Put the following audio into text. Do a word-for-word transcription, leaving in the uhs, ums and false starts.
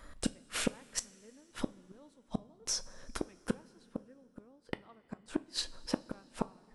to make flags and linen from the wills of Holland, to make dresses for little girls in other countries, said grandfather.